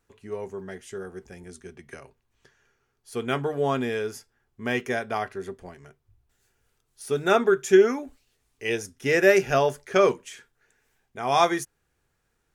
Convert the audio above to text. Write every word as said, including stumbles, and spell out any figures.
look you over, make sure everything is good to go. So number one is make that doctor's appointment. So number two is get a health coach. Now, obviously,